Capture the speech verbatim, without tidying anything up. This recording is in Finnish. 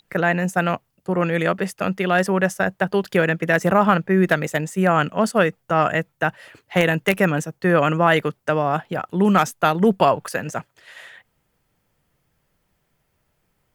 Mykkäläinen sanoi Turun yliopiston tilaisuudessa, että tutkijoiden pitäisi rahan pyytämisen sijaan osoittaa, että heidän tekemänsä työ on vaikuttavaa ja lunastaa lupauksensa.